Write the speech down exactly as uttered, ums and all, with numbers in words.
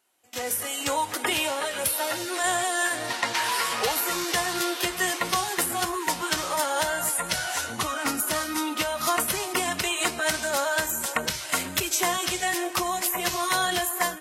Nesi yok diyar senme, o'zimdan ketib borsam bu bir oz, ko'rinsam goho senga bepardoz, kechagidan ko'z yumolasan.